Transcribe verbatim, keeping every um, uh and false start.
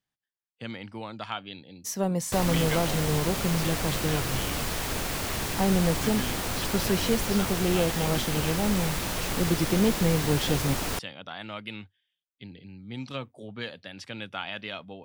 с вами самыми важными уроками для каждого из вас, а именно тем, что существенно повлияет на ваше выживание и будет иметь наибольшее значение.